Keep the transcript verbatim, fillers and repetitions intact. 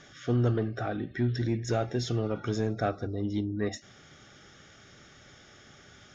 fondamentali più utilizzate sono rappresentate negli innesti